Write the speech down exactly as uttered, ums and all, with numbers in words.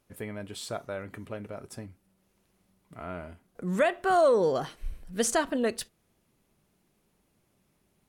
thing and then just sat there and complained about the team. Uh. Red Bull. Verstappen looked